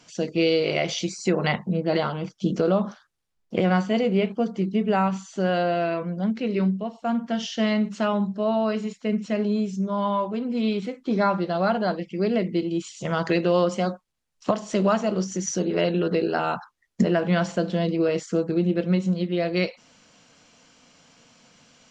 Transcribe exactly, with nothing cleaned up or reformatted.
che è Scissione in italiano il titolo. È una serie di Apple T V Plus, eh, anche lì un po' fantascienza, un po' esistenzialismo, quindi se ti capita, guarda, perché quella è bellissima, credo sia forse quasi allo stesso livello della, della prima stagione di Westworld, quindi per me significa che